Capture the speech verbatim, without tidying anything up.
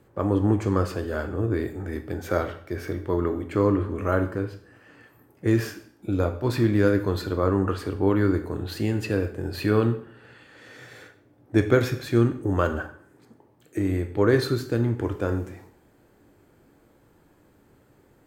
vamos mucho más allá, ¿no? de, de pensar que es el pueblo huichol, los wixárikas. Es la posibilidad de conservar un reservorio de conciencia, de atención, de percepción humana. Eh, por eso es tan importante